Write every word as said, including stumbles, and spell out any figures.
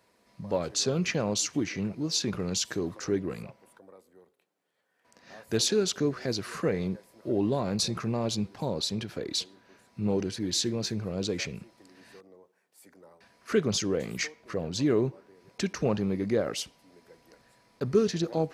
but turn channel switching with synchronous scope triggering. The oscilloscope has a frame or line synchronizing pulse interface, motor to signal synchronization. Frequency range from zero to twenty megahertz. Ability to operate